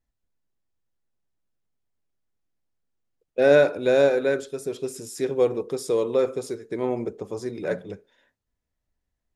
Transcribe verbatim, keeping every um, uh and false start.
لا لا لا، مش قصة مش قصة السيخ برضه، قصة والله قصة اهتمامهم بالتفاصيل الأكلة.